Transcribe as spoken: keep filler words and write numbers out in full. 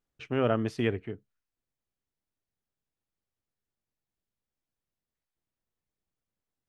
Konuşmayı öğrenmesi gerekiyor.